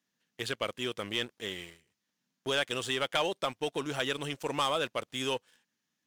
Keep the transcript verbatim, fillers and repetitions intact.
ese partido también eh, pueda que no se lleve a cabo. Tampoco Luis ayer nos informaba del partido